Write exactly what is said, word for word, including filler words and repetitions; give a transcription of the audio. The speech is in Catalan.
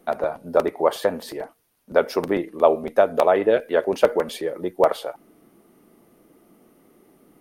De liqüescència, d'absorbir la humitat de l'aire i a conseqüència liquar-se.